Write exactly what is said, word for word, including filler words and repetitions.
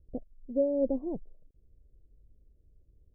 Where are the huts?